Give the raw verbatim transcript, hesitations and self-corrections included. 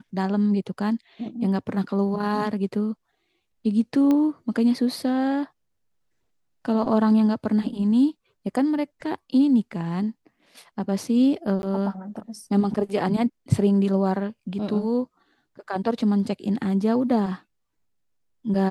dalam gitu kan, mm-hmm. yang nggak pernah keluar gitu, ya gitu, makanya susah. Kalau orang yang nggak pernah ini, ya kan mereka ini kan, apa sih, uh, memang kerjaannya sering di luar gitu, mm-hmm. ke kantor cuman check in aja udah, nggak